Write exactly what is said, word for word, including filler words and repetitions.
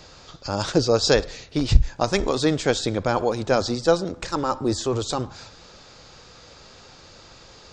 Uh, as I said, he. I think what's interesting about what he does, he doesn't come up with sort of some